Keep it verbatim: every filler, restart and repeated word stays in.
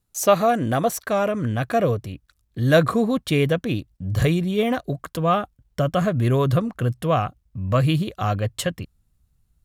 सः नमस्कारं न करोति लघुः चेदपि धैर्येण उक्त्वा ततः विरोधं कृत्वा बहिः आगच्छति ।